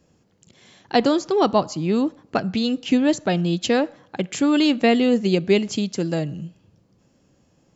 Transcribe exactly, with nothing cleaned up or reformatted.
I don't know about you, but being curious by nature I truly value the ability to learn